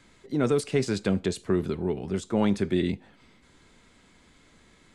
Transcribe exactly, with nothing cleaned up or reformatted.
you know, those cases don't disprove the rule. There's going to be